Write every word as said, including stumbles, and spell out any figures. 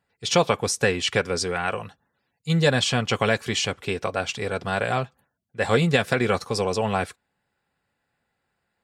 És csatlakozz te is kedvező áron. Ingyenesen csak a legfrissebb két adást éred már el, de ha ingyen feliratkozol az online